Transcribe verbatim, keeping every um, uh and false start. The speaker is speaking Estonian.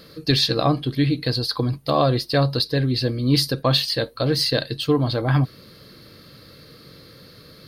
Reutersile antud lühikeses kommentaaris teatas terviseminister Pasha Karsja, et surma sai vähemalt